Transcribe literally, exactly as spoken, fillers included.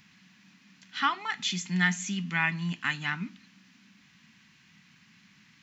How much is Nasi Briyani Ayam?